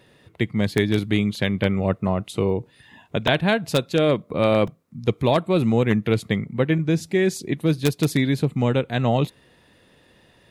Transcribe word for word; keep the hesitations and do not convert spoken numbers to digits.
messages being sent and whatnot. So uh, that had such a uh, the plot was more interesting. But in this case, it was just a series of murder, and also